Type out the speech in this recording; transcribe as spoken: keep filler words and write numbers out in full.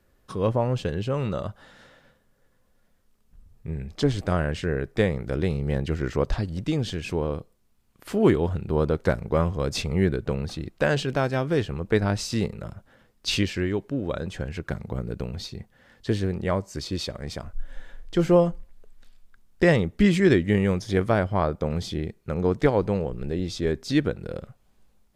何方神圣呢？嗯，这是当然是电影的另一面，就是说它一定是说富有很多的感官和情欲的东西，但是大家为什么被它吸引呢？其实又不完全是感官的东西，这是你要仔细想一想。就说电影必须得运用这些外化的东西，能够调动我们的一些基本的